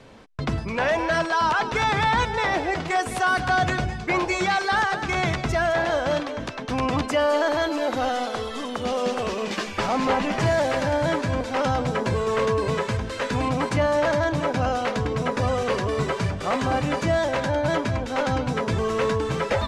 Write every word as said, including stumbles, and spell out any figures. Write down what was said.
नैना लागे नेह के सागर बिंदिया लागे जान तू जान हो हमर जान हो तू जान हो हमर जान